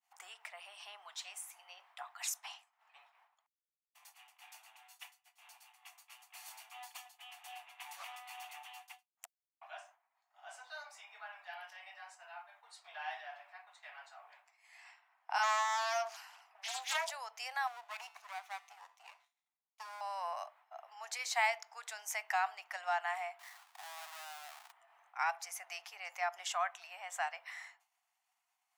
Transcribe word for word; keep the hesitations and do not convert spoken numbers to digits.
देख रहे हैं मुझे सीने टॉकर्स पे। असल तो हम सीन के बारे में जानना चाहेंगे जहाँ शराब में कुछ मिलाया जा रहा है, क्या कुछ कहना चाहोगे? बीवियाँ जो होती है ना वो बड़ी खुराफाती होती है, तो मुझे शायद कुछ उनसे काम निकलवाना है। और आप जैसे देख ही रहे थे, आपने शॉट लिए हैं सारे,